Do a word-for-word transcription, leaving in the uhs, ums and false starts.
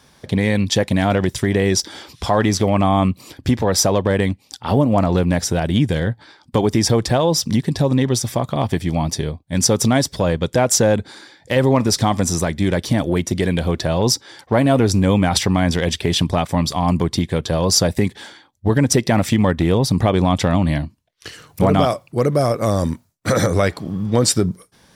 checking in, checking out every three days, parties going on, people are celebrating. I wouldn't want to live next to that either. But with these hotels, you can tell the neighbors to fuck off if you want to. And so it's a nice play. But that said, everyone at this conference is like, dude, I can't wait to get into hotels. Right now, there's no masterminds or education platforms on boutique hotels. So I think we're going to take down a few more deals and probably launch our own here. Why what about, not? What about, um, like once the